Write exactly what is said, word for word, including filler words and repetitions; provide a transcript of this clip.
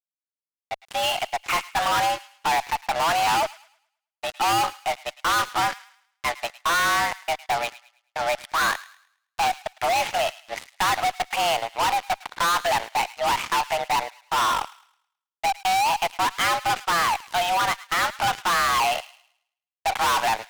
It's a testimony or a testimonial. The O is the offer, and the R is the, re the response. So briefly, to start with the pain, what is the problem that you are helping them solve? The A is for amplify. So you want to amplify the problem.